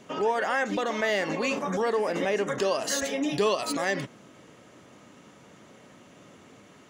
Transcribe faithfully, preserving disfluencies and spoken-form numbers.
Lord, I am but a man, weak, brittle, and made of dust. Dust. I am